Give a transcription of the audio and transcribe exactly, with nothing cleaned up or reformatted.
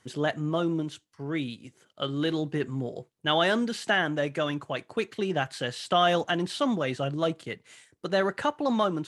is let moments breathe a little bit more. Now, I understand they're going quite quickly. That's their style. And in some ways, I like it. But there are a couple of moments